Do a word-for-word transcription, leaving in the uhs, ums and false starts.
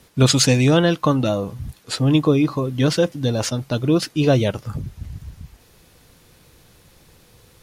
Lo sucedió en el condado su único hijo Joseph de la Santa Cruz y Gallardo.